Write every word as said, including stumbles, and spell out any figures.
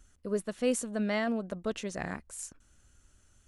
It was the face of the man with the butcher's axe.